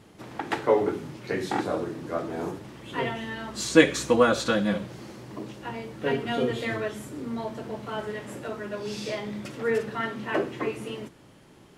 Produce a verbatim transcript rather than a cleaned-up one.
COVID cases, how we've got now? I don't know. Six, the last I knew. I, I know that there was multiple positives over the weekend through contact tracing.